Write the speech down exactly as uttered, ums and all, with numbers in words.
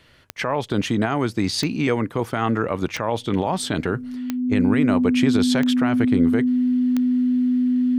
Charleston. She now is the C E O and co-founder of the Charleston Law Center in Reno, but she's a sex trafficking victim.